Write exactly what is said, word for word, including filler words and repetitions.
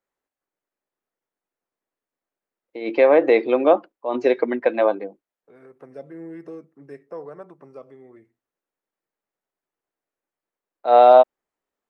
ठीक है भाई, देख लूंगा। कौन सी रिकमेंड करने वाले हो? अ, पंजाबी मूवी तो देखता होगा ना तू, पंजाबी मूवी?